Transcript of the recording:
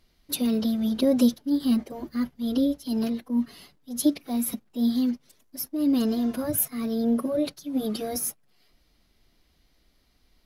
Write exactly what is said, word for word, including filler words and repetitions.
Jewellery video देखनी है तो आप मेरे चैनल को विजिट कर सकते हैं। उसमें मैंने बहुत सारी गोल्ड की वीडियोस